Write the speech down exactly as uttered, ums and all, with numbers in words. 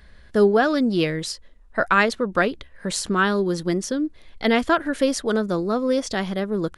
Though well in years, her eyes were bright, her smile was winsome, and I thought her face one of the loveliest I had ever looked